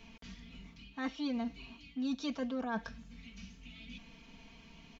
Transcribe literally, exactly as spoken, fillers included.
афина никита дурак